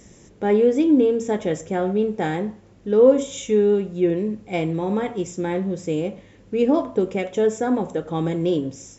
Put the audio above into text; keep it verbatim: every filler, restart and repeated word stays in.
by using names such as Kelvin Tan Low Siew Nghee and Mohamed Ismail Hussain we hope to capture some of the common names